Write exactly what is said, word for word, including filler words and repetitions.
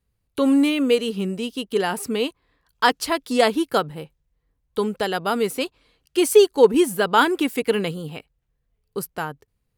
تم نے میری ہندی کی کلاس میں اچھا کیا ہی کب ہے؟ تم طلبہ میں سے کسی کو بھی زبان کی فکر نہیں ہے۔ (استاد)